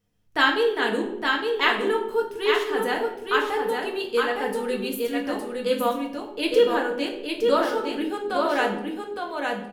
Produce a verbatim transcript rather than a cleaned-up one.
তামিলনাড়ু তামিল এক লক্ষ ত্রিশ হাজার আটান্ন কিমি এলাকা জুড়ে বিস্তৃত এবং এটি ভারতের এটি দশম বৃহত্তম রাজ্য বৃহত্তম রাজ্য।